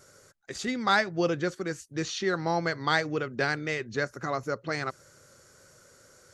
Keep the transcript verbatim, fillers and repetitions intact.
She might would have just for this this sheer moment might would have done that just to call herself playing a